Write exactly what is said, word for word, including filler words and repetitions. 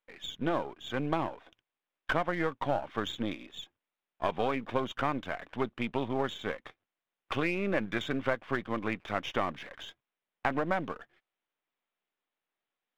eyes, nose, and mouth. Cover your cough or sneeze. Avoid close contact with people who are sick. Clean and disinfect frequently touched objects. And remember,